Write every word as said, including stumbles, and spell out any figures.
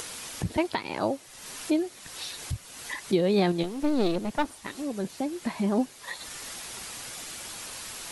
sáng tạo, dựa vào những cái gì đã có sẵn rồi mình sáng tạo.